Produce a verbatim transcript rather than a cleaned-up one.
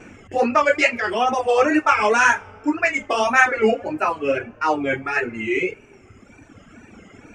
ผมต้องไปเปลี่ยนกับรปภด้วยหรือเปล่าล่ะคุณไม่ติดต่อมาไม่รู้ผมจะเอาเงินเอาเงินมาเดี๋ยวนี้